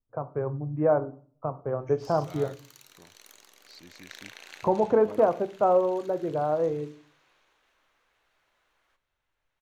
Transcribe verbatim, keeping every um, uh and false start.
campeón mundial, campeón de Champions. Exacto. Sí, sí, sí. ¿Cómo crees que ha Bueno, afectado la llegada de él?